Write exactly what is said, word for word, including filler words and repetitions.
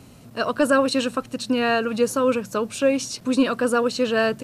Okazało się, że faktycznie ludzie są, że chcą przyjść. Później okazało się, że